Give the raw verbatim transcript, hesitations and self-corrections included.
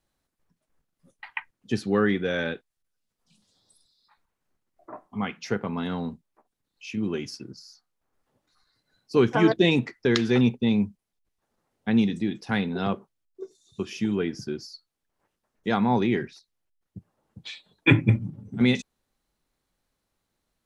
just worry that I might trip on my own shoelaces. So if you think there's anything I need to do to tighten up those shoelaces, yeah, I'm all ears. I mean,